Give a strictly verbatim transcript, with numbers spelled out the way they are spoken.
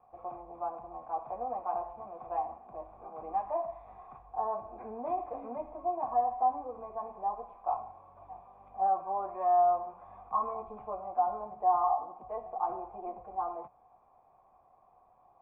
Վանվում ենք ապրելու, մենք առաջինը մեզրային վերցնում օրինակը, մենք մեզ թվում է Հայաստանում, որ մեզանից լավը չկա, որ ամեն ինչ ինչ որ մենք անում ենք դա, գիտես, եթե ես գնամ